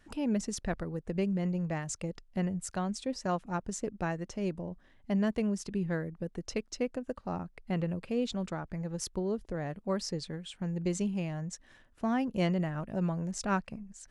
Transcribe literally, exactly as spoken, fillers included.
came Missus Pepper with the big mending basket, and ensconced herself opposite by the table, and nothing was to be heard but the tick-tick of the clock and an occasional dropping of a spool of thread or scissors from the busy hands flying in and out among the stockings.